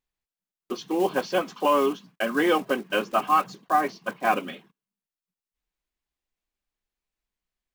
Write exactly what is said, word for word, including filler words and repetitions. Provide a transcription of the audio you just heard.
The school has since closed and reopened as the Hans Price Academy.